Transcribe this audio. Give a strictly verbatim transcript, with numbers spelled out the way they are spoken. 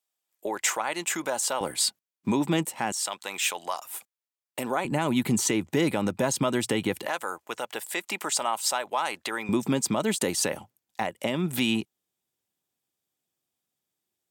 or tried and true bestsellers, Movement has something she'll love. And right now you can save big on the best Mother's Day gift ever with up to fifty percent off site-wide during Movement's Mother's Day sale at M V.